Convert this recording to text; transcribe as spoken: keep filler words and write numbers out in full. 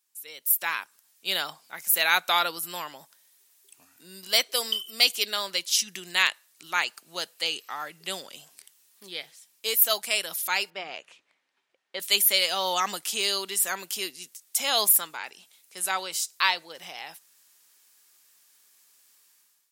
said stop. You know, like I said, I thought it was normal. Right. Let them make it known that you do not like what they are doing. Yes. It's okay to fight back. If they say, oh, I'm going to kill this, I'm going to kill you, tell somebody. Because I wish I would have.